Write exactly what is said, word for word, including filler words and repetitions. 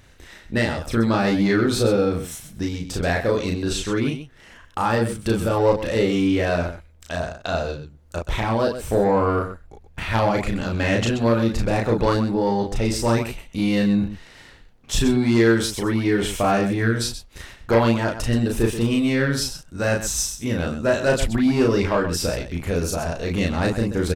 Now, through my years of the tobacco industry, I've developed a, uh, a, a palette for how I can imagine what a tobacco blend will taste like in two years, three years, five years. Going out ten to fifteen years, that's, you know, that that's really hard to say because, I, again, I think there's